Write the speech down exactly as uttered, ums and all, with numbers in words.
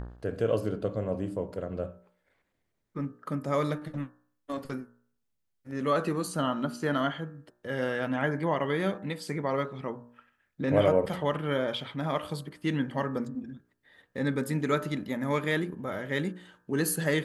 تنتقل قصدي للطاقة النظيفة والكلام ده. كنت كنت هقول لك النقطة دي. دلوقتي بص، أنا عن نفسي أنا واحد آه، يعني عايز أجيب عربية، نفسي أجيب عربية كهرباء. لأن وأنا حتى برضه. حوار آه، شحنها أرخص بكتير من حوار البنزين. لأن البنزين دلوقتي يعني هو غالي، بقى غالي ولسه هيغلى.